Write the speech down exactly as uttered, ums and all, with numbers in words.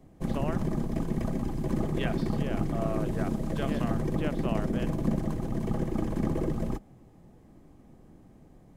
arm? Yes, yeah, uh, yeah, Jeff's yeah, arm. Jeff's arm, and